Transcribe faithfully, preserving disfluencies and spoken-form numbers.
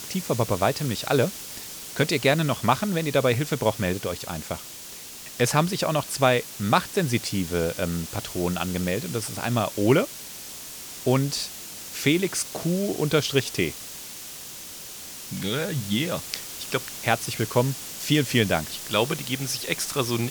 aktiv, aber bei weitem nicht alle. Könnt ihr gerne noch machen. Wenn ihr dabei Hilfe braucht, meldet euch einfach. Es haben sich auch noch zwei machtsensitive ähm, Patronen angemeldet. Das ist einmal Ole und Felix Q T. Yeah. Ich glaube, herzlich willkommen. Vielen, vielen Dank. Ich glaube, die geben sich extra so ein